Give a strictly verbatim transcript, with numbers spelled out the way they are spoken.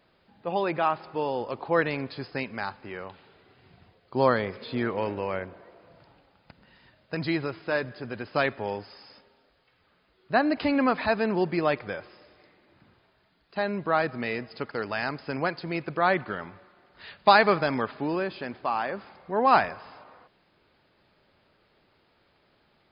The Holy Gospel according to Saint Matthew. Glory to you, O Lord. Then Jesus said to the disciples, "Then the kingdom of heaven will be like this. Ten bridesmaids took their lamps and went to meet the bridegroom. Five of them were foolish and five were wise.